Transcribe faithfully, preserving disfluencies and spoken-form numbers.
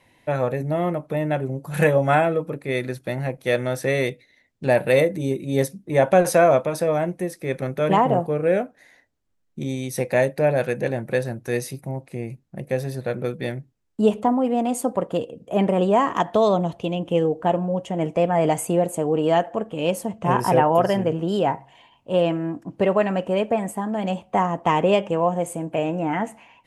trabajadores no, no pueden abrir un correo malo porque les pueden hackear, no sé, la red y, y, es, y ha pasado, ha pasado antes que de pronto abren como un Claro. correo y se cae toda la red de la empresa, entonces sí como que hay que asesorarlos bien. Y está muy bien eso porque en realidad a todos nos tienen que educar mucho en el tema de la ciberseguridad porque eso está a la Exacto, orden sí. del día. Em, pero bueno, me quedé pensando en esta tarea que vos desempeñas.